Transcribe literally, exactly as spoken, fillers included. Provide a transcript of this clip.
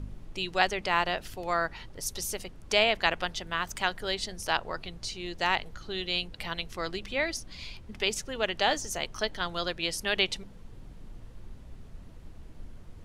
the weather data for the specific day. I've got a bunch of math calculations that work into that, including accounting for leap years. And basically what it does is I click on will there be a snow day tomorrow.